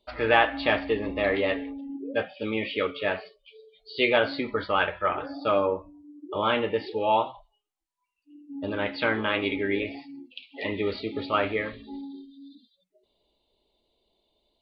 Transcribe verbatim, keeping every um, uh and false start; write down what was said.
because that chest isn't there yet. That's the Mirror Shield chest. So you gotta super slide across. So align to this wall, and then I turn ninety degrees and do a super slide here.